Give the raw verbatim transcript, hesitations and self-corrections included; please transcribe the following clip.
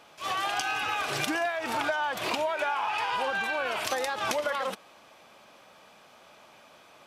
Бей, блядь, Коля! Вот двое стоят, Коля.